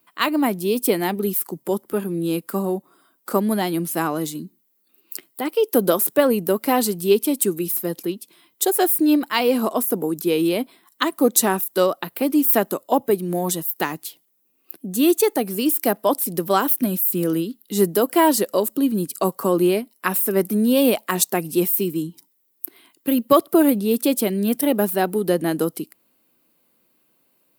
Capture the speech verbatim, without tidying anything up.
Ak má dieťa na blízku podporu niekoho, komu na ňom záleží. Takýto dospelý dokáže dieťaťu vysvetliť, čo sa s ním a jeho osobou deje, ako často a kedy sa to opäť môže stať. Dieťa tak získa pocit vlastnej síly, že dokáže ovplyvniť okolie a svet nie je až tak desivý. Pri podpore dieťaťa netreba zabúdať na dotyk.